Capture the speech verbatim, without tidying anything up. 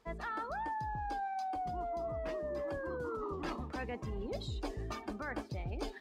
Pragatish, birthday,